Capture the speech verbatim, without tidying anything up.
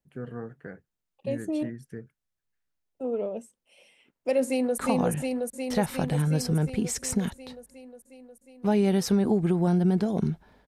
Qué horror, Kat. Ni de chiste. Karl träffade henne som en pisksnött. Vad är det som är oroande med dem?